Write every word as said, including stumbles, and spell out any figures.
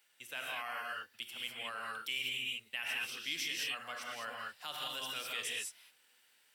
that are becoming more gaining national distribution are much more health wellness focused